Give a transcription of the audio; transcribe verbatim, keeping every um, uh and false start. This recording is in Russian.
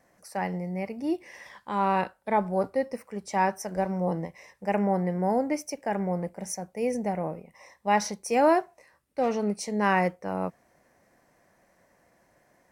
сексуальной энергии работают и включаются гормоны. Гормоны молодости, гормоны красоты и здоровья. Ваше тело тоже начинает